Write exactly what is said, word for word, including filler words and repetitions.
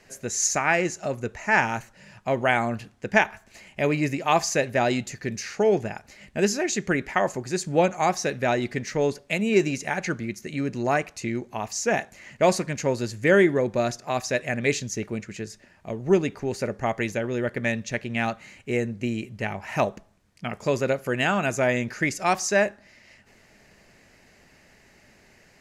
It's the size of the path around the path. And we use the offset value to control that. Now, this is actually pretty powerful because this one offset value controls any of these attributes that you would like to offset. It also controls this very robust offset animation sequence, which is a really cool set of properties that I really recommend checking out in the D A W help. Now, I'll close that up for now. And as I increase offset,